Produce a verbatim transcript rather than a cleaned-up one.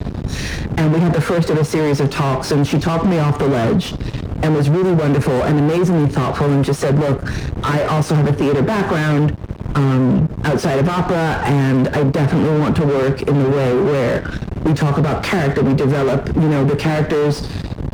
And we had the first of a series of talks, and she talked me off the ledge and was really wonderful and amazingly thoughtful, and just said, look, I also have a theater background um, outside of opera, and I definitely want to work in the way where we talk about character, we develop, you know, the characters